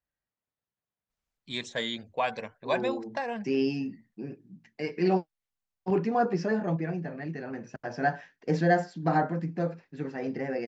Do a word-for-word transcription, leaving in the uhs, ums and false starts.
y el Saiyajin cuatro. Igual me Uh, gustaron. sí, mm, eh, los últimos episodios rompieron internet literalmente. O sea, eso era, eso era bajar por TikTok, Super Saiyan tres,